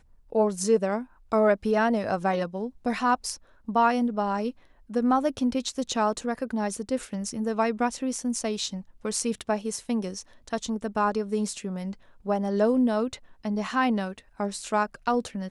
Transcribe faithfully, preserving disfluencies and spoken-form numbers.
or zither, or a piano available, perhaps, by and by, the mother can teach the child to recognize the difference in the vibratory sensation perceived by his fingers touching the body of the instrument when a low note and a high note are struck alternately.